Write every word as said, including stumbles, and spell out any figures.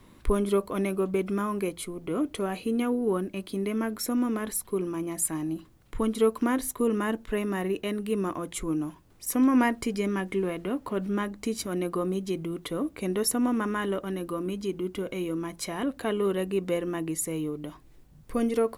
Puonjruok onego obed maonge chudo, to ahinya wuon e kinde mag somo mar skul manyasani. Puonjruok mar skul mar praimari en gima ochuno. Somo mar tije mag lwedo kod mag tich onego omi ji duto, kendo somo mamalo onego omi ji duto e yo machal kaluwore gi ber ma giseyudo. Puonjruok